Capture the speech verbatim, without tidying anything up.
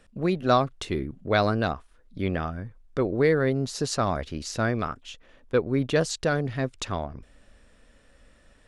We'd like to well enough, you know, but we're in society so much that we just don't have time.